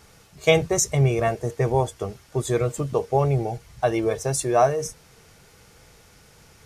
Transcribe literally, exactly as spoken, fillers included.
Gentes emigrantes de Boston pusieron su topónimo a diversas ciudades.